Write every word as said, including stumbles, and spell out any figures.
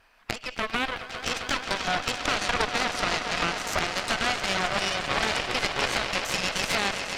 Hay que tomar esto como, esto es algo que no suele tomarse, esto no es de abuelo, que se empieza a flexibilizar.